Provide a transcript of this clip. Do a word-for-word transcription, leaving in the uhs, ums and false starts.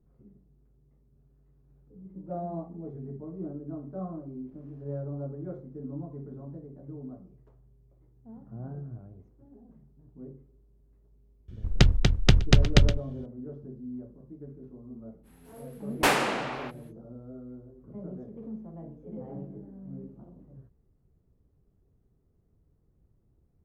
Dans, moi je ne l'ai pas vu, hein, mais dans le temps, et quand j'étais dans la brioche, c'était le moment qu'ils présentaient les cadeaux aux mariés. Ah, ah oui. Oui. Tu l'as vu à la danse de la brioche, t'as dit apporter quelque chose au mari. Ah, oui. euh, ah, oui, c'était comme ça, la vie, c'est vrai. Oui.